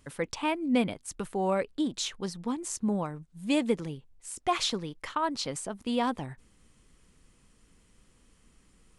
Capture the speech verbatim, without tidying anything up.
for ten minutes before each was once more vividly, specially conscious of the other.